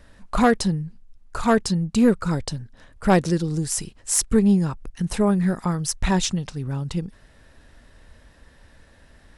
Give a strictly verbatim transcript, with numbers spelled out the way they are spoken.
"Carton, Carton, dear Carton!" cried little Lucy, springing up and throwing her arms passionately round him.